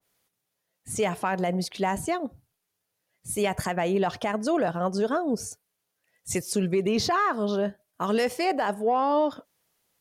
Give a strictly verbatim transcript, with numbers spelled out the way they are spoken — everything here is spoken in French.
C'est à faire de la musculation. C'est à travailler leur cardio, leur endurance. C'est de soulever des charges. Alors, le fait d'avoir